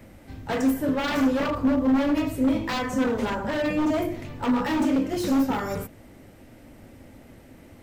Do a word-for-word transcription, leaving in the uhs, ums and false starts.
Acısı var mı yok mu, bunların hepsini Elçin Hanım'dan öğreneceğiz. Ama öncelikle şunu sormak istiyorum.